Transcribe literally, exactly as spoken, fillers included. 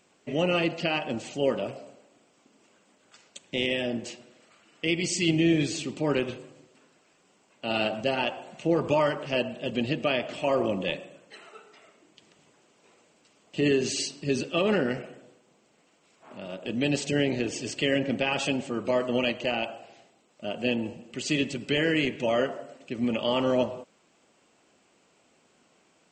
One-eyed cat in Florida, and A B C News reported uh, that poor Bart had, had been hit by a car one day. His his owner, uh, administering his, his care and compassion for Bart the one-eyed cat, uh, then proceeded to bury Bart, give him an honorable